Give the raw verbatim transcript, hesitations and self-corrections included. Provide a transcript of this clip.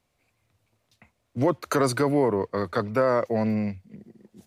Вот к разговору, когда он